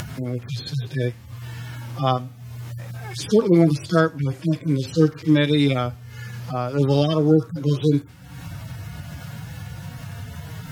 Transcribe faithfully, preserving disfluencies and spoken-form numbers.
you know, facilitate. Um, I certainly want to start by thanking the search committee. Uh, uh, there's a lot of work that goes in.